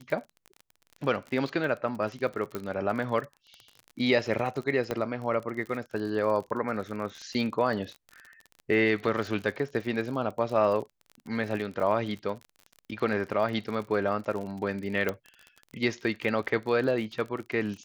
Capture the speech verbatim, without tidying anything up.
Bueno, digamos que no era tan básica, pero pues no era la mejor. Y hace rato quería hacer la mejora porque con esta ya llevaba por lo menos unos cinco años. Eh, pues resulta que este fin de semana pasado me salió un trabajito y con ese trabajito me pude levantar un buen dinero. Y estoy que no quepo de la dicha porque el